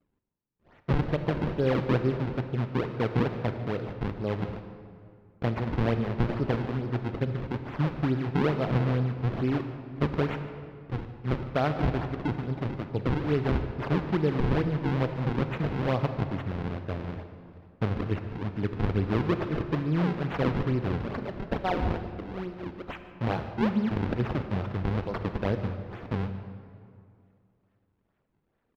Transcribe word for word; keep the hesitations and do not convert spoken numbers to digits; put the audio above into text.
Ich glaube, das ist der, der wesentliche Punkt, der, der Druckfaktor ist, glaube ich. Ganz entscheidend. Und das ist damit umgesetzt, du könntest dir zu viel höhere Einnahmen von B verpasst. Mit dazu, das gibt es im Internet. Wobei ihr jetzt so viele Leute, die man im letzten Jahr hatten, die man ja gar nicht. Wenn du richtig im Blick hast. Der Joghurt ist Berlin und Salzwedel. Ja, richtig gemacht, wenn du noch auf der Seite.